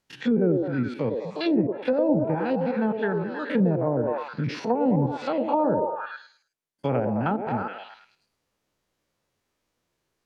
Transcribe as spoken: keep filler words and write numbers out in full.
Kudos to these folks. Way to go, guys, getting out there and working that hard and trying so hard. But I'm not gonna